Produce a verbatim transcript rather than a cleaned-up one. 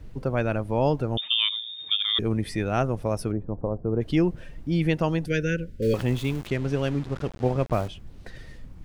volta, vai dar a volta, vão a universidade, vão falar sobre isto, vão falar sobre aquilo, e eventualmente vai dar o arranjinho que é, mas ele é muito bom rapaz.